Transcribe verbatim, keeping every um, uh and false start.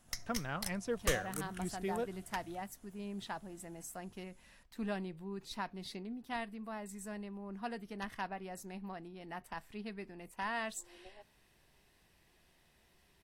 Come now, answer fair. Wouldn't you steal it? دل طبیعت بودیم، شب‌های زمستان که طولانی بود، شب نشینی می‌کردیم با عزیزانمون. حالا دیگه نه خبری از مهمانی، نه تفریح بدون ترس.